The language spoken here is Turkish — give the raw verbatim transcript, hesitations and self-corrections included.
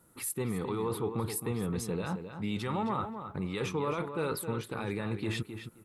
istemiyor, o yola sokmak istemiyor mesela. Diyeceğim ama hani yaş olarak da sonuçta ergenlik yaşı